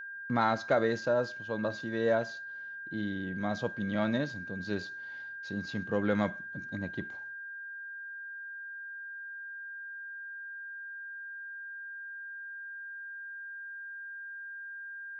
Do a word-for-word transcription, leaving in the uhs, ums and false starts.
más cabezas, pues, son más ideas y más opiniones, entonces sin, sin problema en equipo.